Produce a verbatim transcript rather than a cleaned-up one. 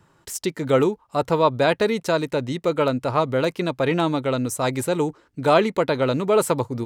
ಸ್ಟಿಕ್ಗಳು ಅಥವಾ ಬ್ಯಾಟರಿ ಚಾಲಿತ ದೀಪಗಳಂತಹ ಬೆಳಕಿನ ಪರಿಣಾಮಗಳನ್ನು ಸಾಗಿಸಲು ಗಾಳಿಪಟಗಳನ್ನು ಬಳಸಬಹುದು.